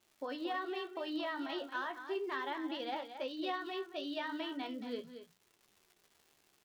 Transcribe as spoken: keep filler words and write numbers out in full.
பொய்யாமை பொய்யாமை ஆற்றின் அறம்பிற செய்யாமை செய்யாமை நன்று.